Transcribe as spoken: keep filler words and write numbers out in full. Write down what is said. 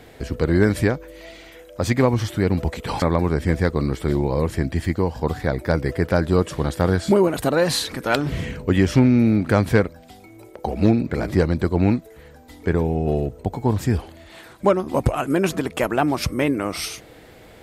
de supervivencia. Así que vamos a estudiar un poquito. Hablamos de ciencia con nuestro divulgador científico, Jorge Alcalde. ¿Qué tal, George? Buenas tardes. Muy buenas tardes. ¿Qué tal? Oye, es un cáncer común, relativamente común, pero poco conocido. Bueno, al menos del que hablamos menos.